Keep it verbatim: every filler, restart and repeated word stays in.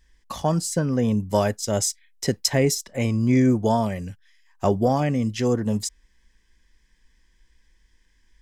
constantly invites us to taste a new wine, a wine enjoyed in